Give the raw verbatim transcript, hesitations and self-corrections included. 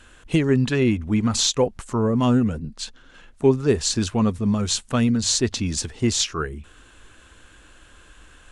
Here indeed we must stop for a moment, for this is one of the most famous cities of history.